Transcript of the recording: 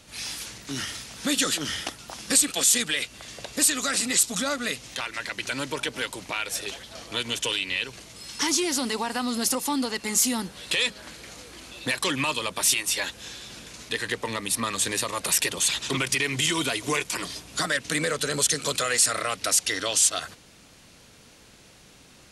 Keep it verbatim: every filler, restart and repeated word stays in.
Major, es imposible. Ese lugar es inexpugnable. Calma, capitán, no hay por qué preocuparse. No es nuestro dinero. Allí es donde guardamos nuestro fondo de pensión. ¿Qué? Me ha colmado la paciencia. Deja que ponga mis manos en esa rata asquerosa. Convertiré en viuda y huérfano. Hammer, primero tenemos que encontrar a esa rata asquerosa.